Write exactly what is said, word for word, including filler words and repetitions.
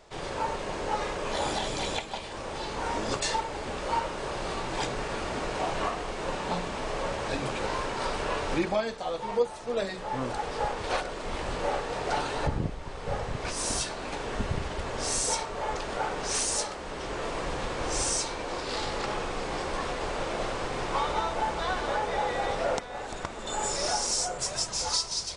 ريبايت على طول. بص فول اهي.